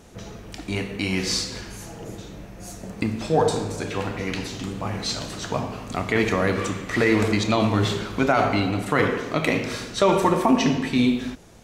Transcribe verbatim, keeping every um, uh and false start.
it is important that you're able to do it by yourself as well. Okay, that you're able to play with these numbers without being afraid. Okay, so for the function p,